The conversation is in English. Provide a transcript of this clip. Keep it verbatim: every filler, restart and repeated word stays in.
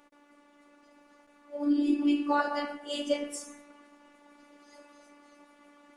Only we call them agents.